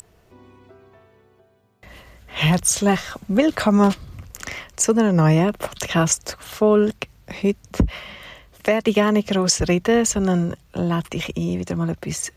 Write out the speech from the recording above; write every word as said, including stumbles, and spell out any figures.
Herzlich willkommen zu einer neuen Podcast-Folge. Heute werde ich gar nicht gross reden, sondern lade dich ein, wieder mal etwas